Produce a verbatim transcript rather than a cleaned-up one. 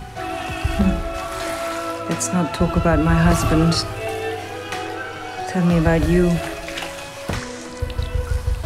Let's not talk about my husband. Tell me about you.